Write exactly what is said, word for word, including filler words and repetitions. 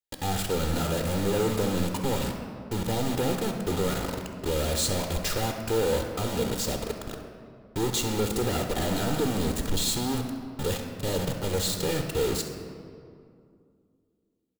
after another and laid them in a corner. He then dug up the ground, where I saw a trap door under the sepulchre, which he lifted up, and underneath perceived the head of a staircase